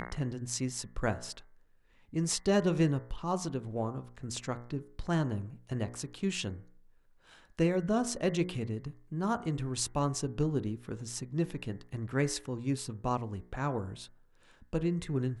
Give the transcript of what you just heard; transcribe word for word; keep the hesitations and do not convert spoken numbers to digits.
tendencies suppressed, instead of in a positive one of constructive planning and execution. They are thus educated not into responsibility for the significant and graceful use of bodily powers, but into an